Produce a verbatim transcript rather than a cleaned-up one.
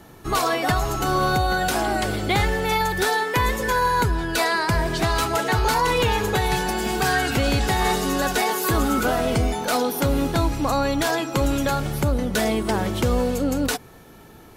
Mồi đông buồn, đêm yêu thương đến ngưỡng nhà, chào một năm mới yên bình. Bởi vì Tết là Tết sum vầy, cầu sung túc mọi nơi cùng đón xuân về và chung.